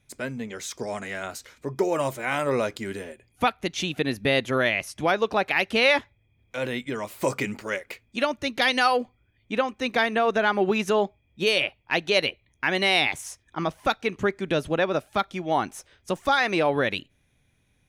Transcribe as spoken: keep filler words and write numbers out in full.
Spending your scrawny ass for going off Anna like you did. Fuck the chief and his bad dress. Do I look like I care? Eddie, you're a fucking prick. You don't think I know? You don't think I know that I'm a weasel? Yeah, I get it. I'm an ass. I'm a fucking prick who does whatever the fuck he wants. So fire me already.